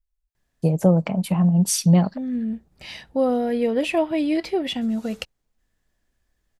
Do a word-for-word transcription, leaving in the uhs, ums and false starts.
节奏的感觉，还蛮奇妙的。嗯，我有的时候会 YouTube 上面会看